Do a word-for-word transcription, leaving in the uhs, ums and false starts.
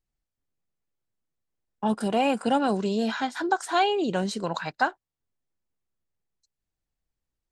아, 그래? 그러면 우리 한 삼 박 사 일 이런 식으로 갈까?